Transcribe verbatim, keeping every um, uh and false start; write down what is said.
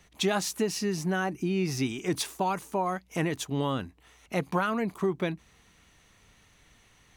Justice is not easy. It's fought for and it's won. At Brown and Crouppen,